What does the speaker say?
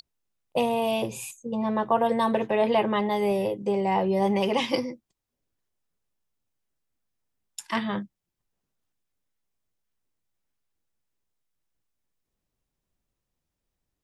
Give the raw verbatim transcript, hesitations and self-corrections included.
Eh, sí, no me acuerdo el nombre, pero es la hermana de, de la viuda negra. Ajá.